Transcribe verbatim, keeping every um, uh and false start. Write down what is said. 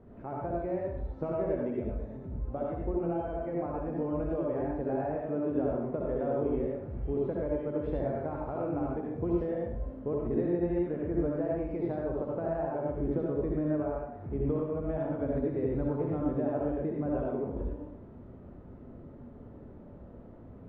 खाकर के सड़कें गंदी करते हैं। बाकी कुल मिलाकर के माननीय बोर्ड ने जो अभियान चलाया है, जो जागरूकता पैदा हुई है, उससे करीब करीब शहर का हर नागरिक खुश है और धीरे धीरे ये प्रैक्टिस बन जाएगी कि शायद हो सकता है आगामी फ्यूचर दो तीन महीने बाद इंदौर में हमें गंदगी देखने को ही ना मिले, हर व्यक्ति इतना जागरूक हो जाए।